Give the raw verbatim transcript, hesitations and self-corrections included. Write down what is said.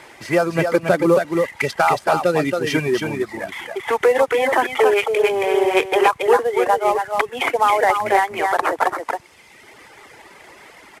y sea de un espectáculo que está a falta de difusión y de publicidad. ¿Y tú, Pedro, piensas que eh, el acuerdo ha llegado a buenísima hora este año para